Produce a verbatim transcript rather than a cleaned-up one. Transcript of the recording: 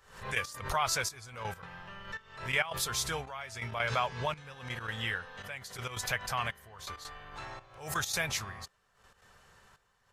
This, the process isn't over. The Alps are still rising by about one millimeter a year, thanks to those tectonic forces. Over centuries,